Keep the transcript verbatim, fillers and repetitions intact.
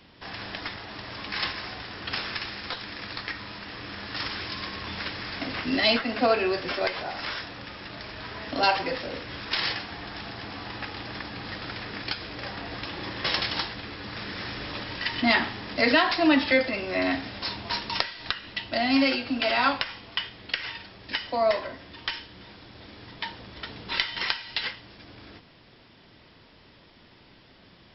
It's nice and coated with the soy sauce. Lots of good food. Now, there's not too much dripping there, but any that you can get out, just pour over.